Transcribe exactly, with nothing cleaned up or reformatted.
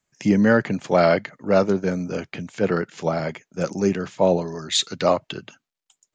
the American flag rather than the Confederate flag that later followers adopted.